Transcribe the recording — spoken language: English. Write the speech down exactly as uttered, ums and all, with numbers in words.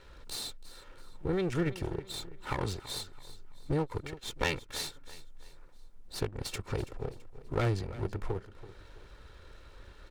Women's ridicules, houses, mail coaches, banks, said Mister Claypole, rising with the porter.